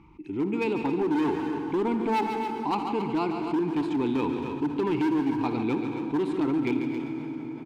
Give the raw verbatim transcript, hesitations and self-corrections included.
రెండు వేల పదమూడులో టొరంటో ఆఫ్టర్ డార్క్ ఫిల్మ్ ఫెస్టివల్లో ఉత్తమ హీరో విభాగంలో పురస్కారం గెలుపు